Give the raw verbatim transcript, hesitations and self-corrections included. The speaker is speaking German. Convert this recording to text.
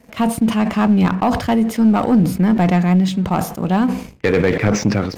Katzentag haben ja auch Tradition bei uns, ne? Bei der Rheinischen Post, oder? Ja, der Weltkatzentag ist